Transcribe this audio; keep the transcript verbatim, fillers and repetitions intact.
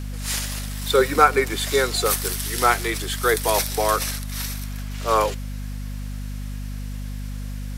So you might need to skin something. You might need to scrape off bark. Uh,